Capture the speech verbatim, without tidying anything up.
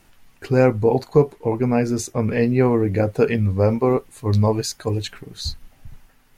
Clare Boat Club organizes an annual regatta in November for novice college crews.